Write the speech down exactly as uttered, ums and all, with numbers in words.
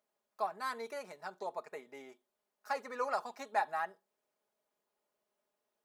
ก่อนหน้านี้ก็ยังเห็นทำตัวปกติดีใครจะไปรู้หรอเขาคิดแบบนั้น